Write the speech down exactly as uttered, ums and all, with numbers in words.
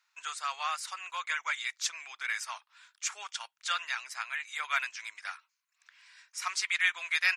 조사와 선거 결과 예측 모델에서 초접전 양상을 이어가는 중입니다. 삼십일 일 공개된